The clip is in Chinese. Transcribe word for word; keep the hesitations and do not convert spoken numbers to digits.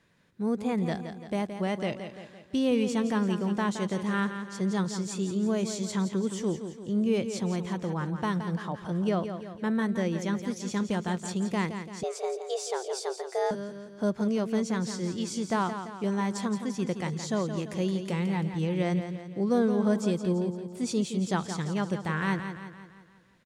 Mutand Bad Weather。 毕业于香港理工大学的他，成长时期因为时常独处，音乐成为他的玩伴和好朋友，慢慢的也将自己想表达的情感写成一首一首的歌，和朋友分享时意识到，原来唱自己的感受也可以感染别人。无论如何解读，自行寻找想要的答案。